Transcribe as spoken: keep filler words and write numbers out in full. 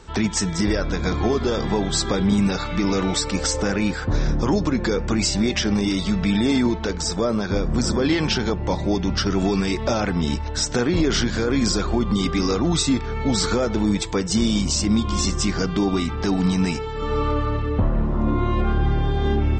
тридцать девятого года ва ўспамінах беларускіх старых. Рубрика, прысвечаная юбілею так званага вызваленчага паходу Чырвонай арміі. Старыя жыхары заходняй Беларусі узгадваюць падзеі сямідзесяцігадовай даўніны.